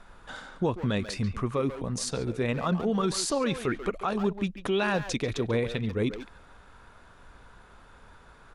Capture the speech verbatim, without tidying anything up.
What makes him provoke one so, then? I'm almost sorry for it, but I would be glad to get away at any rate.